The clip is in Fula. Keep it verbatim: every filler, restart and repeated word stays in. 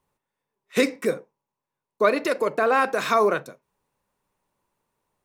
hikka korite ko talata hawrata